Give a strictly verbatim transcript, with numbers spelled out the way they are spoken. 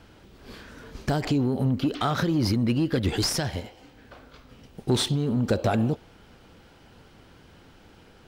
ताकि वो उनकी आखिरी ज़िंदगी का जो हिस्सा है उसमें उनका ताल्लुक़